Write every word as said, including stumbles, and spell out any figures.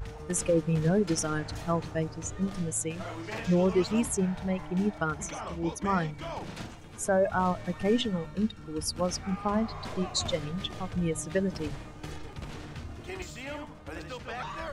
This gave me no desire to cultivate his intimacy, nor did he seem to make any advances towards mine. So our occasional intercourse was confined to the exchange of mere civility. Can you see them? Are they still back there?